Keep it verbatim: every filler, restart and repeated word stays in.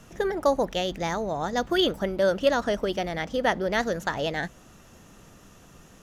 คือมันโกหกแกอีกแล้วเหรอแล้วผู้หญิงคนเดิมที่เราเคยคุยกันนะนะที่แบบดูน่าสงสัยอะนะ